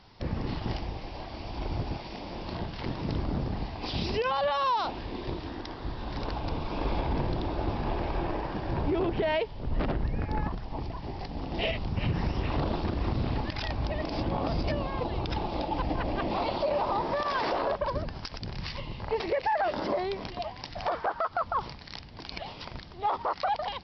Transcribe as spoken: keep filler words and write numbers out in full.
Shut up! You okay? Did you get that on tape? No!